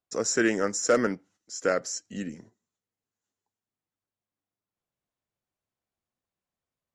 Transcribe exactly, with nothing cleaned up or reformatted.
are sitting on cement steps eating.